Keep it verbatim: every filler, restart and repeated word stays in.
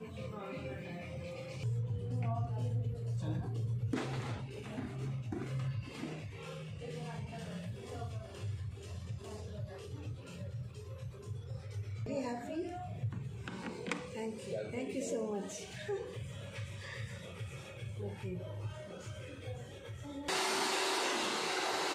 Are you happy? Thank you. Thank you so much. Okay.